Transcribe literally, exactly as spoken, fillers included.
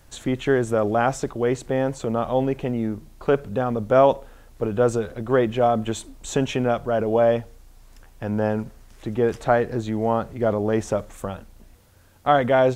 This feature is the elastic waistband, so not only can you clip down the belt, but it does a, a great job just cinching it up right away. And then to get it tight as you want, you got to lace up front. All right, guys.